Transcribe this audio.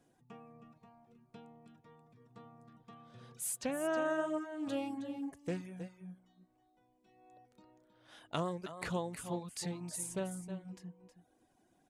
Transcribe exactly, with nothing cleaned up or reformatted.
Standing there on the comforting sand,